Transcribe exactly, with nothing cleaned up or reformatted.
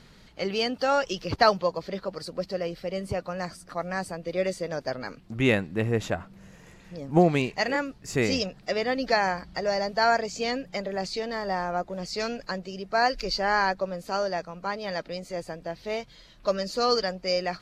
el viento y que está un poco fresco, por supuesto la diferencia con las jornadas anteriores se nota, Hernán. Bien, desde ya. Bien. Mumi. Hernán, sí. sí, Verónica lo adelantaba recién en relación a la vacunación antigripal que ya ha comenzado la campaña en la provincia de Santa Fe. Comenzó durante la